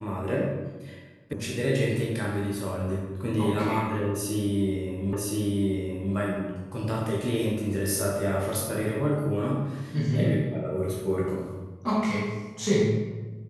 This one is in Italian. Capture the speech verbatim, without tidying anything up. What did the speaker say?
Madre, per uccidere gente in cambio di soldi. Quindi la Okay. madre si mhmm, si ma mhmm, contatta i clienti interessati a far sparire qualcuno e Mh-mh. lui fa il lavoro sporco. Okay, sì.